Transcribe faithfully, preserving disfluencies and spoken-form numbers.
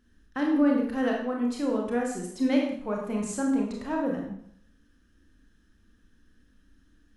I'm going to cut up one or two old dresses to make the poor things something to cover them.